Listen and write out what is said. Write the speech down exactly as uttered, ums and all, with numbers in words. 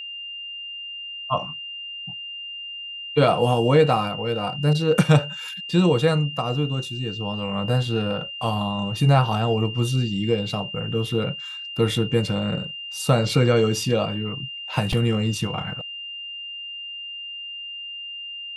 啊，对啊，我我也打，我也打，但是其实我现在打的最多其实也是王者荣耀，但是嗯、呃现在好像我都不是一个人上分，都是都是变成算社交游戏了，就喊兄弟们一起玩了。